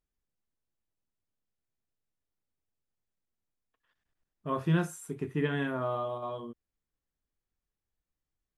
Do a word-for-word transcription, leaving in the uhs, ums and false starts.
هو في ناس كتير يعني،